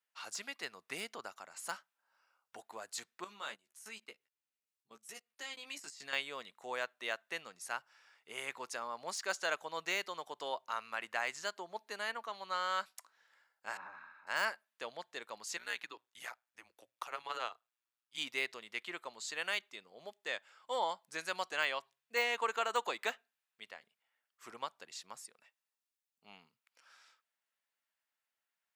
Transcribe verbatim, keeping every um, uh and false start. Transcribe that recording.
初めてのデートだからさ。僕はじゅっぷんまえに着いて、もう絶対にミスしないようにこうやってやってんのにさ、英子ちゃんはもしかしたらこのデートのことをあんまり大事だと思ってないのかもな。ああって思ってるかもしれないけど、いやでもこっからまだいいデートにできるかもしれないっていうのを思って、おう全然待ってないよ、でこれからどこ行くみたいに振る舞ったりしますよね。うん